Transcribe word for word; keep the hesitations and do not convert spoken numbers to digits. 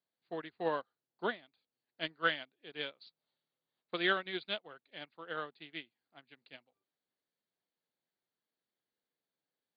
forty-four grand, and grand it is. For the Arrow News Network and for Arrow T V, I'm Jim Campbell.